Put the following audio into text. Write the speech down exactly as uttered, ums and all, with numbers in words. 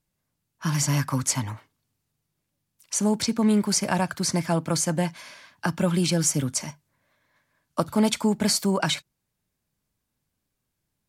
Ale za jakou cenu? Svou připomínku si Araktus nechal pro sebe a prohlížel si ruce. Od konečků prstů až